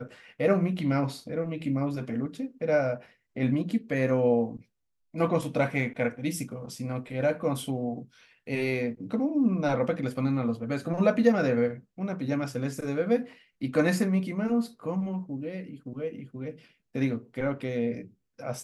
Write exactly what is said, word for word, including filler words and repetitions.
Era un Mickey Mouse, era un Mickey Mouse de peluche, era el Mickey, pero no con su traje característico, sino que era con su, eh, como una ropa que les ponen a los bebés, como la pijama de bebé, una pijama celeste de bebé, y con ese Mickey Mouse, ¿cómo jugué y jugué y jugué? Te digo, creo que